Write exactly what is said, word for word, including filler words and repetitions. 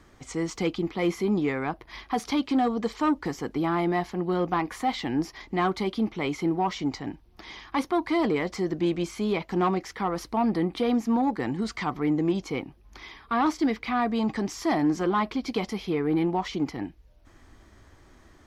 crisis taking place in Europe has taken over the focus at the I M F and World Bank sessions now taking place in Washington. I spoke earlier to the B B C economics correspondent James Morgan, who's covering the meeting. I asked him if Caribbean concerns are likely to get a hearing in Washington.